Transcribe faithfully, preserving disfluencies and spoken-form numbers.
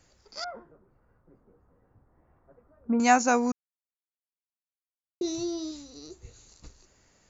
Меня зовут